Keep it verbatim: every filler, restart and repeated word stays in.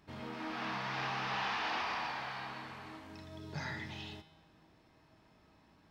Burning.